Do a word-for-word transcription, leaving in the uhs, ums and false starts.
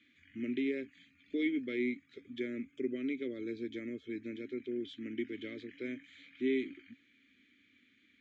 मंडी है, कोई भी भाई कुर्बानी के हवाले से जानवर ख़रीदना चाहता है तो उस मंडी पे जा सकता है। ये